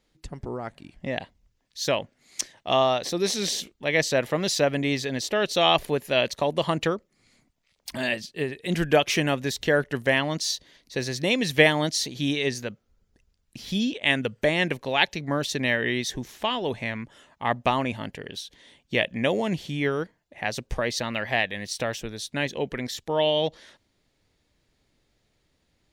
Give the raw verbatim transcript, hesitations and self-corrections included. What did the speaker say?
Temporaki. Yeah. So, uh, so this is, like I said, from the seventies, and it starts off with, uh, it's called The Hunter. Uh, it's, uh, introduction of this character, Valance. It says his name is Valance. He is the he and the band of galactic mercenaries who follow him are bounty hunters. Yet no one here has a price on their head, and it starts with this nice opening sprawl.